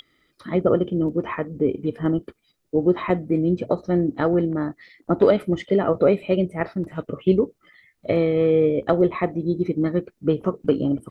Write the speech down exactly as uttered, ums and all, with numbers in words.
عايزه اقول لك ان وجود حد بيفهمك، وجود حد ان انت اصلا اول ما ما تقعي في مشكله او تقعي في حاجه انت عارفه انت هتروحي له. آه، اول حد بيجي في دماغك بيفكر يعني